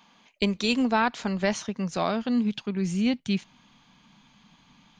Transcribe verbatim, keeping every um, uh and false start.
In Gegenwart von wässrigen Säuren hydrolysiert die